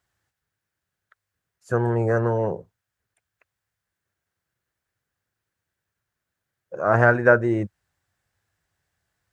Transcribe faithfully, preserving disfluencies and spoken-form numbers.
Se eu não me engano, a realidade